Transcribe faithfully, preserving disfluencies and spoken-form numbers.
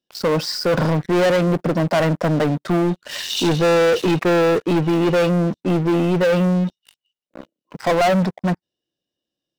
pessoas se reverem e perguntarem também tu e de, e de, e de, irem, e de irem falando como é,